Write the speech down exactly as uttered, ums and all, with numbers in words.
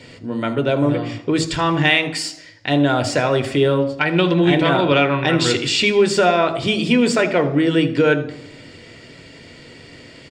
remember that movie? No. It was Tom Hanks and uh, Sally Field. I know the movie and, uh, but I don't remember. And she, she was, uh, he, he was like a really good